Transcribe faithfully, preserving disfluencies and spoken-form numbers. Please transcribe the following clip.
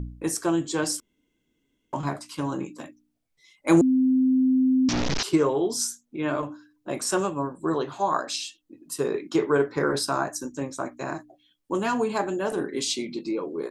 It's going to just don't have to kill anything. And kills, you know, like some of them are really harsh to get rid of parasites and things like that. Well, now we have another issue to deal with.